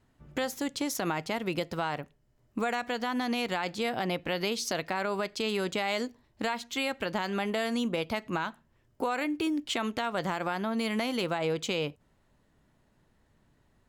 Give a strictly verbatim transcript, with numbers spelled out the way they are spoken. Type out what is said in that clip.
પ્રસ્તુત છે સમાચાર વિગતવાર. વડાપ્રધાન અને રાજ્ય અને પ્રદેશ સરકારો વચ્ચે યોજાયેલ રાષ્ટ્રીય પ્રધાનમંડળની બેઠકમાં ક્વોરન્ટીન ક્ષમતા વધારવાનો નિર્ણય લેવાયો છે.